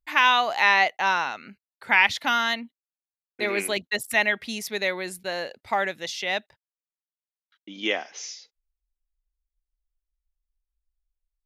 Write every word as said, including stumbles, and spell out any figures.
how at um CrashCon there mm-hmm. was like the centerpiece where there was the part of the ship? Yes.